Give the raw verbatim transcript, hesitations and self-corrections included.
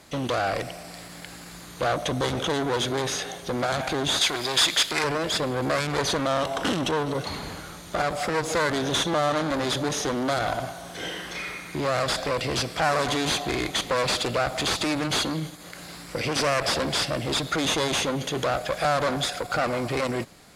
and died. Doctor Binkley was with the Mackeys through this experience and remained with them until the, about four thirty this morning, and is with them now. He asked that his apologies be expressed to Doctor Stevenson for his absence and his appreciation to Doctor Adams for coming to introduce